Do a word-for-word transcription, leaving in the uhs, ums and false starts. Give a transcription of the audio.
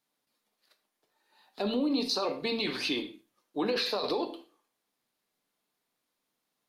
Am win yettrebbin ibki, ulac taduṭ?